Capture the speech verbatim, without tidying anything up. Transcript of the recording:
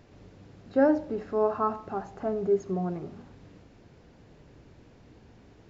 just before half past ten this morning